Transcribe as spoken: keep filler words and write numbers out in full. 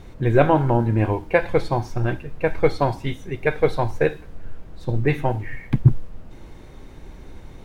Les amendements numéros quatre cent cinq, quatre cent six et quatre cent sept sont défendus.